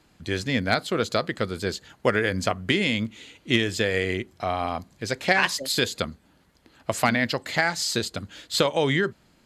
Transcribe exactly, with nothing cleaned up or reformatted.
Disney and that sort of stuff, because it's this, what it ends up being is a uh, is a caste system, a financial caste system. So, oh, you're